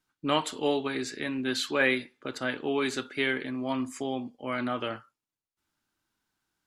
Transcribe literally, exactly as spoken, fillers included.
Not always in this way, but I always appear in one form or another.